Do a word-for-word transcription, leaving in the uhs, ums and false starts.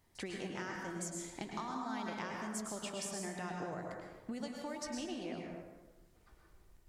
Street in Athens and online at athens cultural center dot org. We look forward to meeting you.